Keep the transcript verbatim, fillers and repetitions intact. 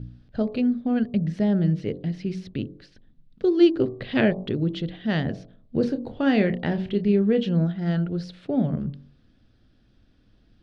Tulkinghorn examines it as he speaks. The legal character which it has was acquired after the original hand was formed.